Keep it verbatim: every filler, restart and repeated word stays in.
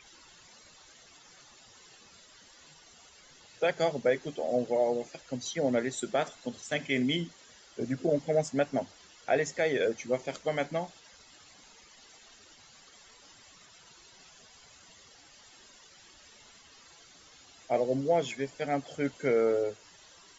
D'accord, bah écoute, on va, on va faire comme si on allait se battre contre cinq ennemis. Euh, du coup, on commence maintenant. Allez, Sky, euh, tu vas faire quoi maintenant? Alors moi, je vais faire un truc. euh,